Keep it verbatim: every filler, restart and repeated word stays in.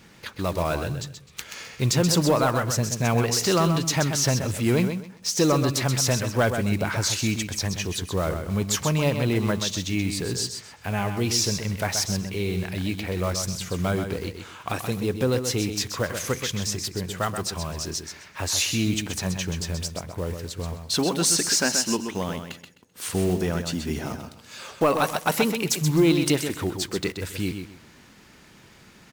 Love Island. In terms of what that represents now, well, it's still under ten percent of viewing, still under ten percent of revenue, but has huge potential to grow. And with twenty-eight million registered users and our recent investment in a U K licence for Mobi, I think the ability to create a frictionless experience for advertisers has huge potential in terms of that growth as well. So what does success look like for the I T V Hub? Well, I, th I think it's really difficult to predict the future.